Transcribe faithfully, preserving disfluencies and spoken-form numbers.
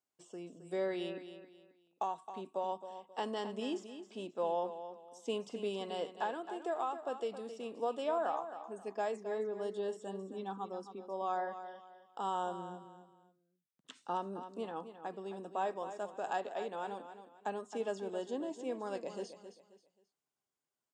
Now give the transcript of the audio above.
very off people, and then these people seem to be in it. I don't think they're off, but they do seem, well, they are off, because the guy's very religious, and you know how those people are. Um, um, you know, I believe in the Bible and stuff, but I, I you know, I don't, I don't see it as religion. I see it more like a history.